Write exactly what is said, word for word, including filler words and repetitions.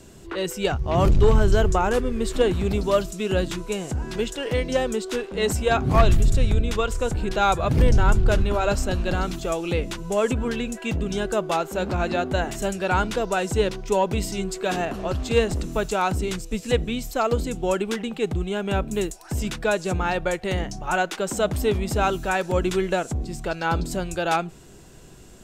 Asia और दो हज़ार बारह में मिस्टर यूनिवर्स भी रह चुके हैं। मिस्टर इंडिया, मिस्टर एशिया और मिस्टर यूनिवर्स का खिताब अपने नाम करने वाला संग्राम चौगले बॉडी बिल्डिंग की दुनिया का बादशाह कहा जाता है। संग्राम का बाइसेप चौबीस इंच का है और चेस्ट पचास इंच। पिछले बीस सालों से बॉडी बिल्डिंग के दुनिया में अपने सिक्का जमाए बैठे हैं। भारत का सबसे विशाल काय बॉडी बिल्डर जिसका नाम संग्राम